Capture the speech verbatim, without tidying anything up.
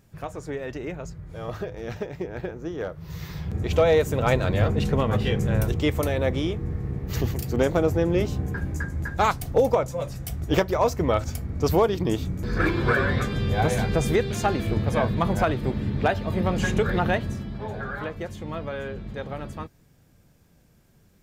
Krass, dass du hier L T E hast. Ja, ja, ja, sicher. Ich steuere jetzt den Rhein an, ja? Ich kümmere mich. Okay. Ja, ja. Ich gehe von der Energie, so nennt man das nämlich. Ah, oh Gott, ich habe die ausgemacht. Das wollte ich nicht. Ja, das, ja. das wird ein Sully-Flug. Pass auf, mach einen ja. Sully-Flug. Gleich auf jeden Fall ein Stück nach rechts. Vielleicht jetzt schon mal, weil der dreihundertzwanzig...